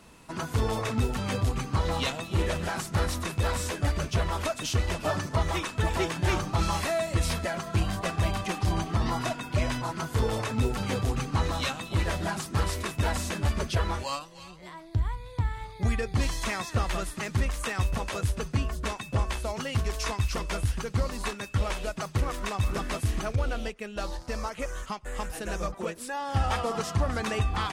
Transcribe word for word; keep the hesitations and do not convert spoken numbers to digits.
On the floor and move your booty, mama. Yeah, yeah. With a blast, master, dancing like a drummer. So shake your bum, bum, come on now, mama. Hey. It's that beat that make you groove, mama. Get on the floor and move your booty, mama. Yeah, yeah. With a blast, master, dancing like a drummer. Wow. We the big town stompers and big sound pumpers. The beat bump bumps all in your trunk trunkers. The girlies in the club got the plump lump lumpers. And when I'm making love, then my hip hump humps and never quits. No. I don't discriminate. I